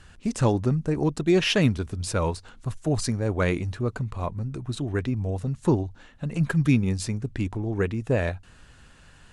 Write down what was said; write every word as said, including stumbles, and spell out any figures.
He told them they ought to be ashamed of themselves for forcing their way into a compartment that was already more than full and inconveniencing the people already there.